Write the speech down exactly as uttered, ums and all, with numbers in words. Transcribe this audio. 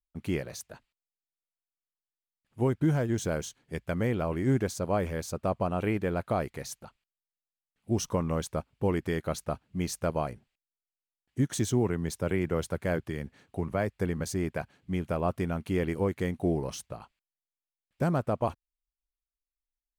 kielestä. Voi pyhä jysäys, että meillä oli yhdessä vaiheessa tapana riidellä kaikesta. Uskonnoista, politiikasta, mistä vain. Yksi suurimmista riidoista käytiin, kun väittelimme siitä, miltä latinan kieli oikein kuulostaa. Tämä tapa